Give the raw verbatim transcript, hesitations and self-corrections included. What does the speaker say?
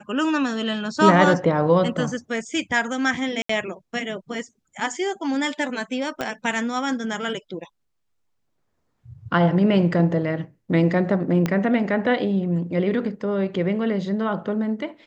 columna, me duelen los Claro, ojos, te agota. entonces pues sí, tardo más en leerlo, pero pues ha sido como una alternativa pa- para no abandonar la lectura. Ay, a mí me encanta leer, me encanta, me encanta, me encanta. Y mm, el libro que estoy, que vengo leyendo actualmente